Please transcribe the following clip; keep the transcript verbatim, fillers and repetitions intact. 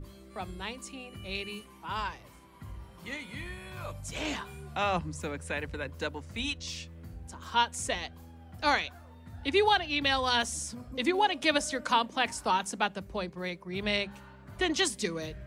from nineteen eighty-five. Yeah, yeah! Damn! Oh, I'm so excited for that double feature. It's a hot set. All right. If you want to email us, if you want to give us your complex thoughts about the Point Break remake, then just do it.